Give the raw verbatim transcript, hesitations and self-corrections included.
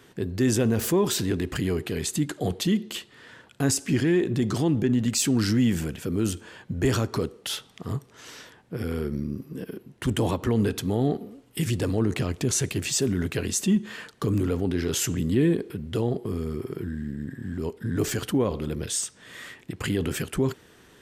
des anaphores, c'est-à-dire des prières eucharistiques antiques, inspirées des grandes bénédictions juives, les fameuses bérakot, hein, euh, tout en rappelant nettement, évidemment, le caractère sacrificiel de l'Eucharistie, comme nous l'avons déjà souligné dans euh, l'offertoire de la messe. Les prières d'offertoire